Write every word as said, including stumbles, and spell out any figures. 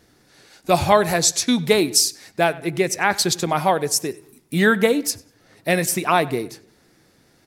The heart has two gates that it gets access to my heart. It's the ear gate and it's the eye gate.